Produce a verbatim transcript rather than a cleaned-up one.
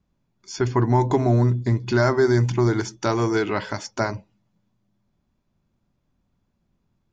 Se formó como un enclave dentro del estado de Rajastán.